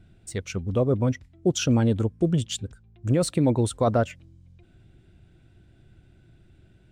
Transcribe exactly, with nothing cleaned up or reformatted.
przebudowy bądź utrzymanie dróg publicznych. Wnioski mogą składać